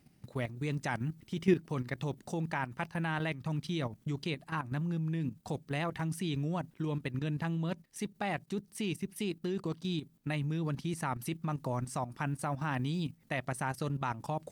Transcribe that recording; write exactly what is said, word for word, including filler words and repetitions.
แขวงเวียงจันทน์ที่ถูกผลกระทบโครงการพัฒนาแหล่งท่องเที่ยวอยู่เขตอ่างน้ำงึมหนึ่งครบแล้วทั้งสี่งวดรวมเป็นเงินทั้งหมด สิบแปดจุดสี่สี่ ตื้อกว่ากีบในมื้อวันที่สามสิบมังกรสองพันยี่สิบห้านี้แต่ประชาชนบางครอบ